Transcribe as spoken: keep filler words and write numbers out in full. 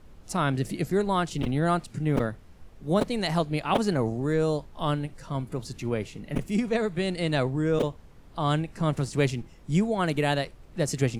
times, if if you're launching and you're an entrepreneur, one thing that helped me, I was in a real uncomfortable situation. And if you've ever been in a real uncomfortable situation, you want to get out of that, that situation